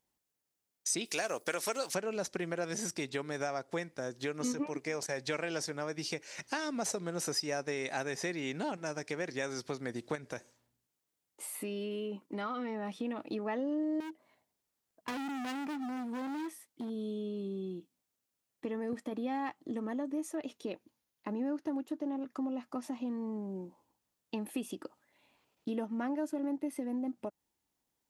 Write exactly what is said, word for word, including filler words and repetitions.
Sí, claro, pero fueron, fueron las primeras veces que yo me daba cuenta. Yo no uh-huh. sé por qué, o sea, yo relacionaba y dije, ah, más o menos así ha de, ha de ser y no, nada que ver, ya después me di cuenta. Sí, no, me imagino. Igual hay mangas muy buenas y... Pero me gustaría, lo malo de eso es que a mí me gusta mucho tener como las cosas en, en físico. Y los mangas usualmente se venden por